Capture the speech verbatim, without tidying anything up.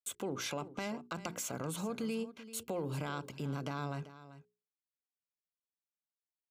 spolu šlape a tak se rozhodli spolu hrát i nadále.